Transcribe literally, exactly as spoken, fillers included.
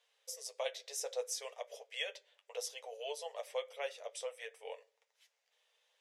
sobald die Dissertation approbiert und das Rigorosum erfolgreich absolviert wurden.